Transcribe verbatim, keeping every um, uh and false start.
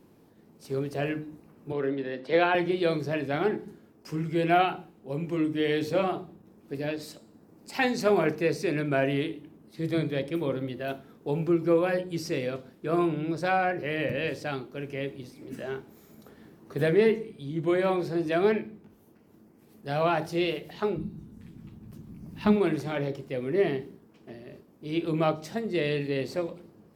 지금 잘 모릅니다. 제가 알기에 영산회상은 불교나 원불교에서 그냥 찬송할 때 쓰는 말이 그 정도밖에 모릅니다. 원불교가 있어요. 영산회상 그렇게 있습니다. 그 다음에 이보영 선생은 나와 같이 학, 학문 생활을 했기 때문에 이 음악 천재에 대해서